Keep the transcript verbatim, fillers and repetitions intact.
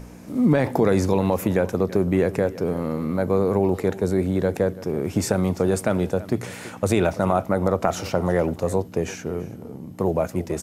Mekkora izgalommal figyelted a többieket, meg a róluk érkező híreket, hiszen, mint ahogy ezt említettük, az élet nem állt meg, mert a társaság meg elutazott, és próbált vitéz